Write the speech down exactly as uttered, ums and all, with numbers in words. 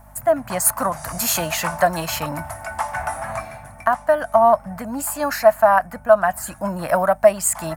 W wstępie skrót dzisiejszych doniesień. Apel o dymisję szefa dyplomacji Unii Europejskiej.